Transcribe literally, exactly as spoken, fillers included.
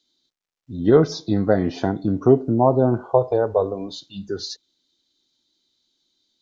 Yurt's invention improved modern hot air balloons into safe